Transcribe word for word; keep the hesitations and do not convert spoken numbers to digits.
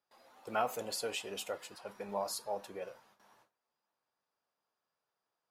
The mouth and associated structures have been lost altogether.